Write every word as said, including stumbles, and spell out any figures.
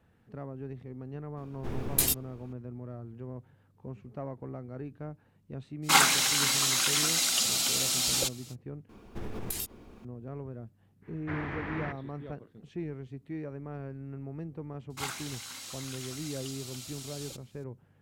Traba, yo dije, mañana va, no, no va a abandonar Gómez del Moral. Yo consultaba con Langarica y así mismo que estuve en el ministerio, que era compañero de habitación. No, ya lo verás. Y llovía, Manza... sí, resistió y además en el momento más oportuno, cuando llovía y rompió un radio trasero